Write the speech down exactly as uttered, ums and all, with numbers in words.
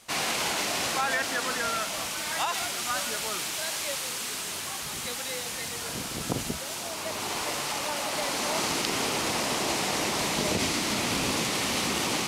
八连贴不贴的？啊？八贴不？贴不贴？